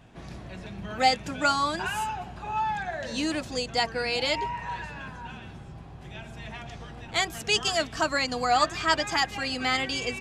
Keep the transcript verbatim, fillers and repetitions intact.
Red thrones, beautifully decorated. And speaking of covering the world, Habitat for Humanity is